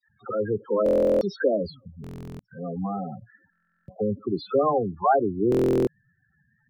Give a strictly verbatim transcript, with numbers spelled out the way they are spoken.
trajetória de sucesso. É uma construção, vários erros,